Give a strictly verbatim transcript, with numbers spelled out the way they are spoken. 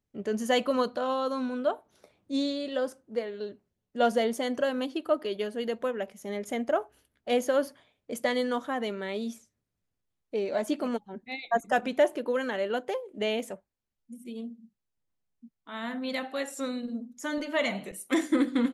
Entonces, hay como todo un mundo, y los del los del centro de México, que yo soy de Puebla, que es en el centro, esos están en hoja de maíz, eh, así como las Ok. capitas que cubren al elote, de eso. Sí. Ah, mira, pues son, son diferentes.